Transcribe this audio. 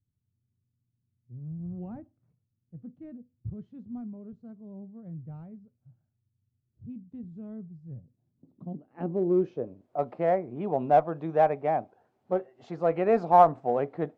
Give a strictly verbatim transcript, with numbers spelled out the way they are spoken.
What? If a kid pushes my motorcycle over and dies, he deserves it. It's called evolution, okay? He will never do that again. But she's like, it is harmful. It could